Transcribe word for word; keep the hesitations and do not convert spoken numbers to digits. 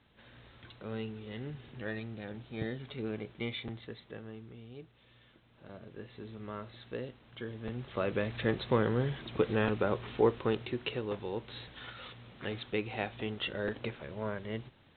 going in, running down here to an ignition system I made. Uh, this is a MOSFET driven flyback transformer. It's putting out about four point two kilovolts. Nice big half inch arc if I wanted.